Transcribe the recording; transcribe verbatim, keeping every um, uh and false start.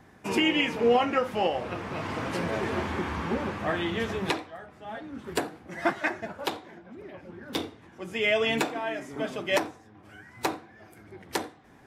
T V's wonderful. Are you using the dark side? Was the aliens guy a special guest?